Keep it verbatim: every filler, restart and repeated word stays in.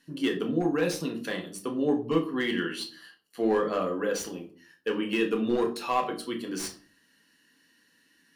get, the more wrestling fans, the more book readers for uh, wrestling that we get, the more topics we can discuss.